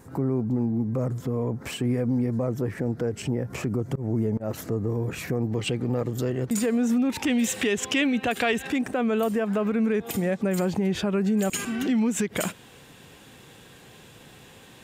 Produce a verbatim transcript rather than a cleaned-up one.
Klub bardzo przyjemnie, bardzo świątecznie przygotowuje miasto do świąt Bożego Narodzenia. Idziemy z wnuczkiem i z pieskiem i taka jest piękna melodia w dobrym rytmie. Najważniejsza rodzina i muzyka.